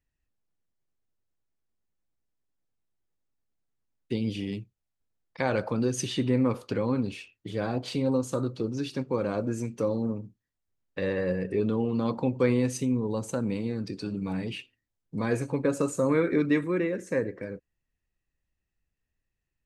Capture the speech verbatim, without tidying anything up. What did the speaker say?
Entendi. Cara, quando eu assisti Game of Thrones, já tinha lançado todas as temporadas, então é, eu não, não acompanhei assim o lançamento e tudo mais. Mas em compensação, eu, eu devorei a série, cara.